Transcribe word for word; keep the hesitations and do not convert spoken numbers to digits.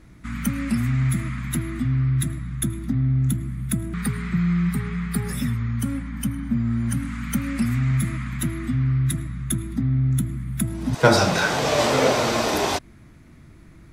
감사합니다.